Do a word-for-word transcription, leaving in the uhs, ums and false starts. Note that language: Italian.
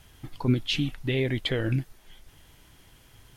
come Cheap Day Return.